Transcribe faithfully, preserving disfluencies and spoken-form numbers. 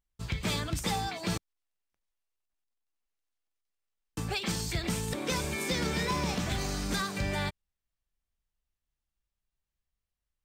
and I'm so impatient. You're too late. My life